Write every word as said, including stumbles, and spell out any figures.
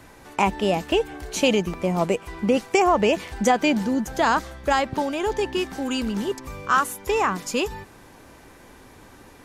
একে একে ছেড়ে দিতে হবে। দেখতে হবে যাতে দুধটা প্রায় পনেরো থেকে কুড়ি মিনিট আস্তে আঁচে